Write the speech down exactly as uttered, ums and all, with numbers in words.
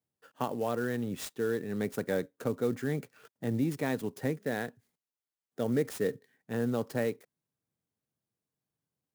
hot water in and you stir it and it makes like a cocoa drink. And these guys will take that, they'll mix it, and then they'll take